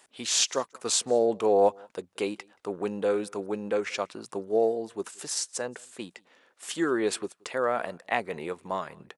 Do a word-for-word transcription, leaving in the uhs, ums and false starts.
He struck the small door, the gate, the windows, the window shutters, the walls, with fists and feet, furious with terror and agony of mind.